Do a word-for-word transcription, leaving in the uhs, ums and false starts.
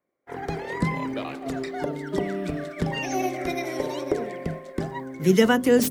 Vydavatelství